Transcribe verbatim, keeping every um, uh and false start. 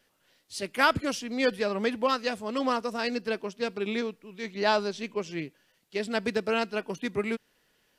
Σε κάποιο σημείο της διαδρομής μπορεί να διαφωνούμε αν αυτό θα είναι τριαντάφυλλο Απριλίου του δύο χιλιάδες είκοσι και εσείς να πείτε πρέπει να είναι τριαντάφυλλο Απριλίου